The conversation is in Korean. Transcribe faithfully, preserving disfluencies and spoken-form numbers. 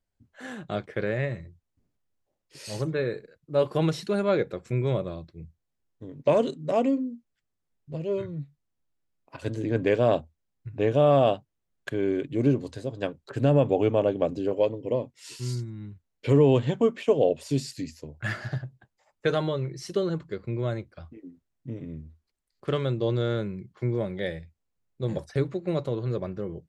아, 그래? 어, 근데 나 그거 한번 시도해봐야겠다. 궁금하다, 나도. 음, 나름 나름 나름 아 근데 이건 내가 내가 그 요리를 못해서 그냥 그나마 먹을 만하게 만들려고 하는 거라 음, 별로 해볼 필요가 없을 수도 있어. 그래도 한번 시도는 해볼게. 궁금하니까. 음, 음, 그러면 너는 궁금한 게, 넌 음. 막 제육볶음 같은 것도 혼자 만들어